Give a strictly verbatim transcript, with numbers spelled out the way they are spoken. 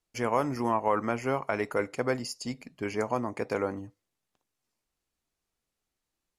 Gérone joue un rôle majeur à l'école kabbalistique de Gérone en Catalogne.